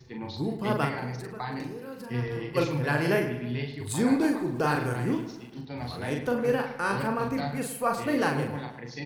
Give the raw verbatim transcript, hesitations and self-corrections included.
que nos गुफा entregan este बाँक्नुले panel. मेरो जरा Eh, es un verdadero प्राणीलाई privilegio para जिउँदै la उद्धार facultad, para el गर्यो Instituto मलाई Nacional त de मेरा Geología, poder आँखामाथि contar विश्वास नै eh, लागेन। con la presencia